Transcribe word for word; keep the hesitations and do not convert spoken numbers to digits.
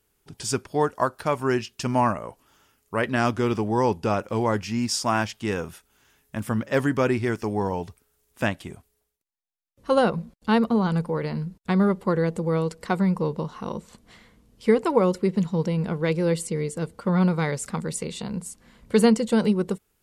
to support our coverage tomorrow. Right now, go to theworld.org slash give. And from everybody here at The World, thank you. Hello, I'm Alana Gordon. I'm a reporter at The World covering global health. Here at The World, we've been holding a regular series of coronavirus conversations, presented jointly with the